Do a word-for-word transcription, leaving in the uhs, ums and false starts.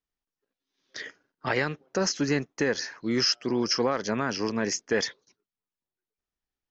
Аянтта студенттер, уюштуруучулар жана журналисттер.